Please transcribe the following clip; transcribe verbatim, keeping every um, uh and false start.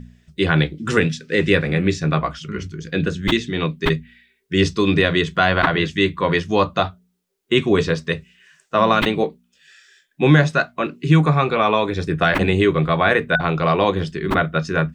ihan niin kuin Grinch, ei tietenkään missään tapauksessa pystyisi. Entäs viisi minuuttia, viisi tuntia, viisi päivää, viisi viikkoa, viisi vuotta ikuisesti. Tavallaan niin kuin, mun mielestä on hiukan hankalaa loogisesti, tai ei niin hiukankaan, vaan erittäin hankalaa loogisesti ymmärtää sitä, että